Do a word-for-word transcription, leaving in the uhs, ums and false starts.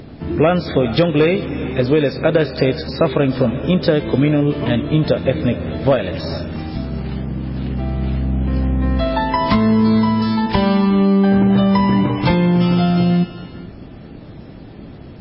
Plans for Jonglei, as well as other states suffering from inter-communal and inter-ethnic violence.